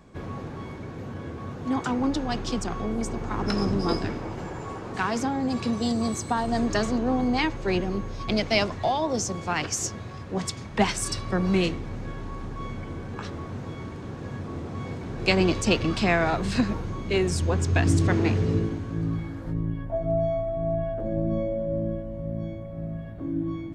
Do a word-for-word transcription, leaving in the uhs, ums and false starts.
You know, I wonder why kids are always the problem of a mother. Guys aren't inconvenienced by them, doesn't ruin their freedom, and yet they have all this advice. What's best for me? Getting it taken care of is what's best for me.